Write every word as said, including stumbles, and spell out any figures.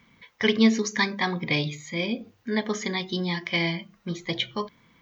Klidně zůstaň tam, kde jsi, nebo si najdi nějaké místečko,